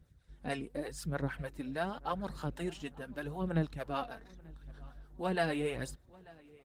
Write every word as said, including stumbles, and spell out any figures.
اليأس من رحمة الله أمر خطير جدا، بل هو من الكبائر. ولا ييأس